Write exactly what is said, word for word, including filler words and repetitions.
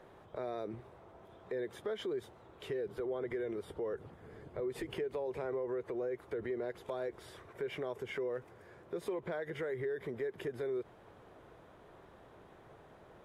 um, and especially kids that want to get into the sport. Uh, we see kids all the time over at the lake with their B M X bikes, fishing off the shore. This little package right here can get kids into the